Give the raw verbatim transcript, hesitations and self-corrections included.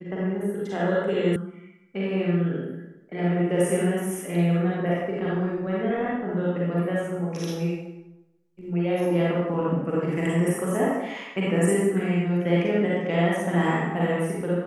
También he escuchado que, em, la meditación es, eh, una práctica muy buena cuando te encuentras como que muy muy agobiado por por diferentes cosas. Entonces, me me gustaría que me platicaras para para ver si puedo